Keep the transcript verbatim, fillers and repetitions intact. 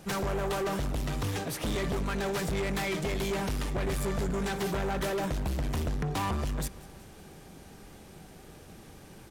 na wala wala, nasikia Juma na wenzie Nigeria walisujudu na kugalagala.